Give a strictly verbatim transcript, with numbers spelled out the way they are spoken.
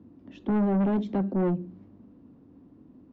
Что за врач такой?